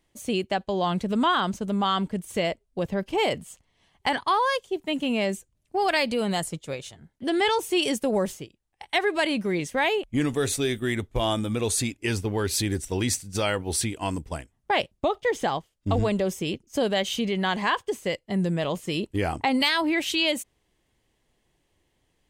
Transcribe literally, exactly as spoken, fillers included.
seat that belonged to the mom so the mom could sit with her kids. And all I keep thinking is, what would I do in that situation? The middle seat is the worst seat. Everybody agrees, right? Universally agreed upon. The middle seat is the worst seat. It's the least desirable seat on the plane. Right. Booked herself a mm-hmm. window seat so that she did not have to sit in the middle seat. Yeah. And now here she is.